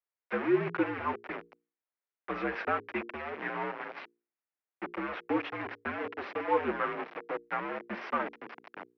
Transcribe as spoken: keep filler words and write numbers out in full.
I really couldn't help it, as I sat taking out your moments, with the misfortunate to see some other members of the family beside me.